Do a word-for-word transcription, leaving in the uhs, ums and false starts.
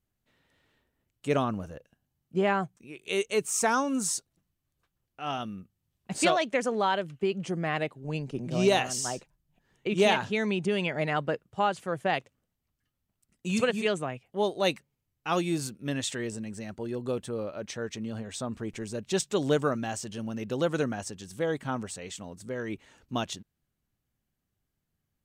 Get on with it. Yeah. It, it sounds... Um, I feel so, like there's a lot of big dramatic winking going yes. on. Like, you yeah. can't hear me doing it right now, but pause for effect. That's you, what it you, feels like. Well, like, I'll use ministry as an example. You'll go to a, a church and you'll hear some preachers that just deliver a message, and when they deliver their message, it's very conversational. It's very much